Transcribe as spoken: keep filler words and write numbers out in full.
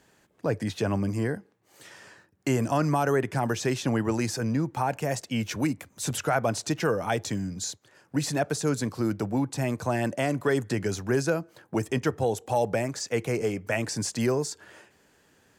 like these gentlemen here. In unmoderated conversation, we release a new podcast each week. Subscribe on Stitcher or iTunes. Recent episodes include the Wu-Tang Clan and Gravediggers' R Z A with Interpol's Paul Banks, a k a. Banks and Steels,